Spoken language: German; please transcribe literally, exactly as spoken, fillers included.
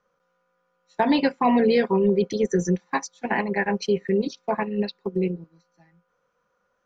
Schwammige Formulierungen wie diese sind fast schon eine Garantie für nicht vorhandenes Problembewusstsein.